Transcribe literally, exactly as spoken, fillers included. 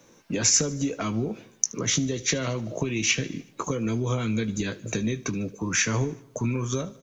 yasabye abo bashinjacyaha gukoresha ikoranabuhanga rya internet mu kurushaho kunoza